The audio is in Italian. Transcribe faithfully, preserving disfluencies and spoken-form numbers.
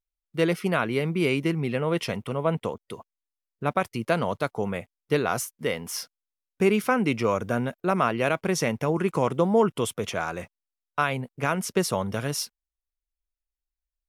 delle finali N B A del millenovecentonovantotto, la partita nota come The Last Dance. Per i fan di Jordan, la maglia rappresenta un ricordo molto speciale. Ein ganz besonderes.